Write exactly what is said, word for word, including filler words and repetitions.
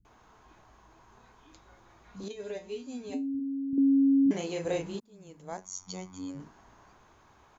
евровидение на евровидении двадцать один